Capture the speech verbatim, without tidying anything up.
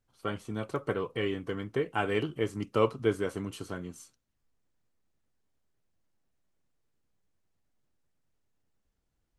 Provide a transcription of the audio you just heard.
Frank Sinatra, pero evidentemente Adele es mi top desde hace muchos años.